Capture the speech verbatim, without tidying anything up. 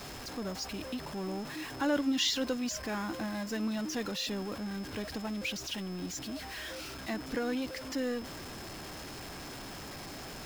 Skłodowskiej i Kulu, ale również środowiska zajmującego się projektowaniem przestrzeni miejskich. Projekt